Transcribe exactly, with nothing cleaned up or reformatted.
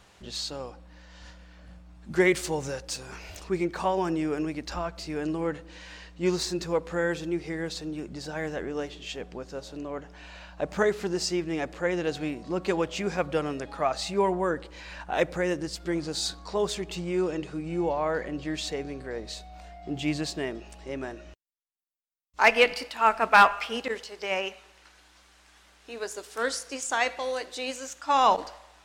Just so grateful that uh, we can call on you and we can talk to you. And Lord, you listen to our prayers and you hear us and you desire that relationship with us. And Lord, I pray for this evening. I pray that as we look at what you have done on the cross, your work, I pray that this brings us closer to you and who you are and your saving grace. In Jesus' name, amen. I get to talk about Peter today. He was the first disciple that Jesus called.